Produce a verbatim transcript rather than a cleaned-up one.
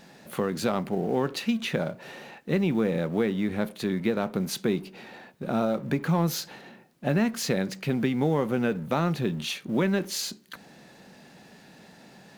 for example, or a teacher, anywhere where you have to get up and speak, uh, because an accent can be more of an advantage when it's